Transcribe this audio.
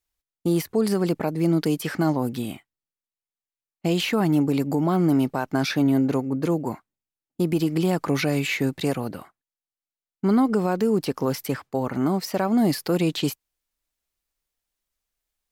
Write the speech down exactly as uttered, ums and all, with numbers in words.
и использовали продвинутые технологии. А еще они были гуманными по отношению друг к другу и берегли окружающую природу. Много воды утекло с тех пор, но все равно история частично